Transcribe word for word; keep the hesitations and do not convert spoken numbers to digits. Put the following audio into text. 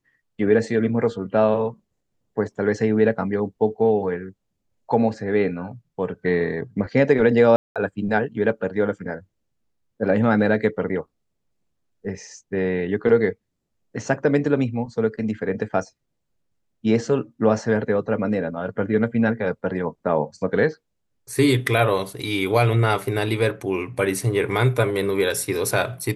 y hubiera sido el mismo resultado, pues tal vez ahí hubiera cambiado un poco el cómo se ve, ¿no? Porque imagínate que hubieran llegado a la final y hubiera perdido la final, de la misma manera que perdió. Este, yo creo que exactamente lo mismo, solo que en diferentes fases. Y eso lo hace ver de otra manera, ¿no? Haber perdido una final que haber perdido octavos, ¿no crees? Sí, claro, y igual una final Liverpool-Paris Saint-Germain también hubiera sido, o sea, si